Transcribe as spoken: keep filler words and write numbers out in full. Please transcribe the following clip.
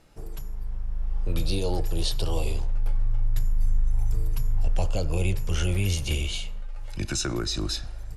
к делу пристроил. А пока, говорит, поживи здесь. И ты согласился?